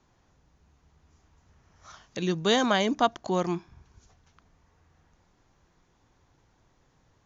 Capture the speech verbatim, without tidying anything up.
любэ моим попкорн